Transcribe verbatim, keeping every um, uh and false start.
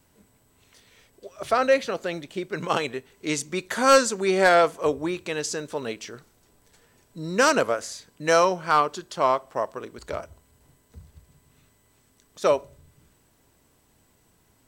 A foundational thing to keep in mind is because we have a weak and a sinful nature, none of us know how to talk properly with God. So,